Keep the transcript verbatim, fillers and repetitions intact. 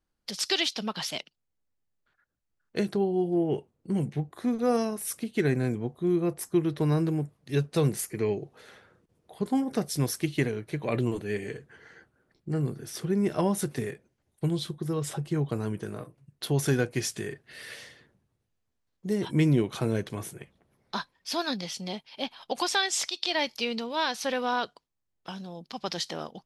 で作る人任せ。えっと、まあ、僕が好き嫌いないんで、僕が作ると何でもやっちゃうんですけど、子供たちの好き嫌いが結構あるので、なので、それに合わせて、この食材は避けようかな、みたいな調整だけして、で、メニューを考えてますね。あ、そうなんですね。え、お子さん好き嫌いっていうのは、それは、あの、パパとしては